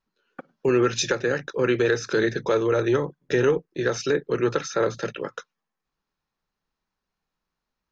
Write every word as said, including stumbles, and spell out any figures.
Unibertsitateak hori berezko egitekoa duela dio, gero, idazle oriotar zarauztartuak.